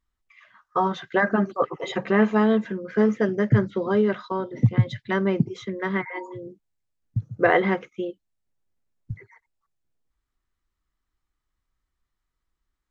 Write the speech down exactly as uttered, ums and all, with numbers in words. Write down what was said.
اه شكلها كان ص- شكلها فعلا في المسلسل ده كان صغير خالص، يعني شكلها ما يديش انها يعني بقالها كتير.